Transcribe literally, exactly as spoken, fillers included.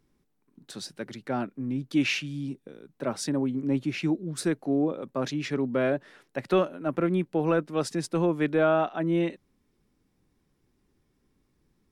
co se tak říká, nejtěžší trasy nebo nejtěžšího úseku Paříž-Roubaix, tak to na první pohled vlastně z toho videa ani